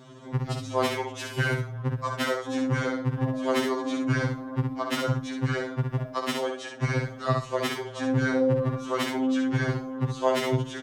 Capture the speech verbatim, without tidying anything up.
Звонил тебе, опять тебе, звонил тебе, опять тебе, одной тебе, да, звонил тебе, звонил тебе, звонил тебе.